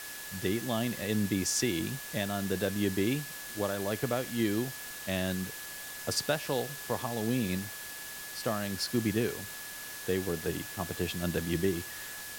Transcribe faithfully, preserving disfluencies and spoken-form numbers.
Dateline N B C, and on the W B, What I Like About You, and a special for Halloween starring Scooby-Doo. They were the competition on W B.